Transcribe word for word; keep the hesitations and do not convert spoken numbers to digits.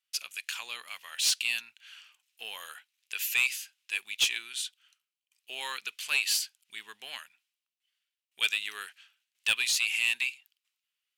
of the color of our skin, or the faith that we choose, or the place we were born. Whether you were W C Handy,